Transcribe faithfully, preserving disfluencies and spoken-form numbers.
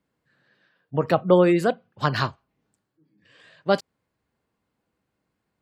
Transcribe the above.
Một cặp đôi rất hoàn hảo. Và